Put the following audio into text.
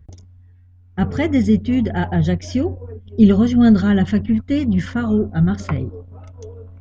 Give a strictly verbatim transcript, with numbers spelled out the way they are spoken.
Après des études à Ajaccio, il rejoindra la faculté du Faro à Marseille.